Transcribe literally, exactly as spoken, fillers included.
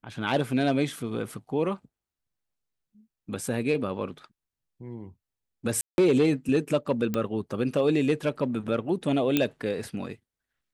عشان عارف ان انا ماليش في في الكوره، بس هجيبها برضو. مم. بس ايه ليه ليه تلقب بالبرغوث؟ طب انت قول لي ليه تلقب بالبرغوث وانا اقول لك اسمه ايه.